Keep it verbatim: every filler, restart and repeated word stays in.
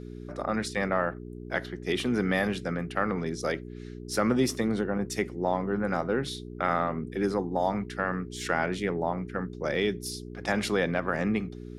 to understand our expectations and manage them internally is like some of these things are going to take longer than others. Um, it is a long-term strategy, a long-term play. It's potentially a never-ending